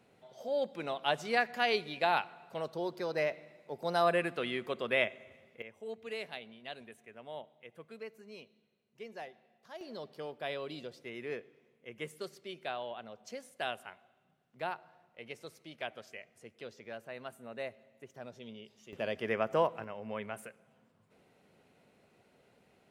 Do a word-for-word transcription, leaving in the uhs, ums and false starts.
ホープのアジア会議がこの東京で行われるということで、ホープ礼拝になるんですけども、特別に現在タイの教会をリードしているゲストスピーカーをあのチェスターさんがゲストスピーカーとして説教してくださいますので、ぜひ楽しみにしていただければと思います。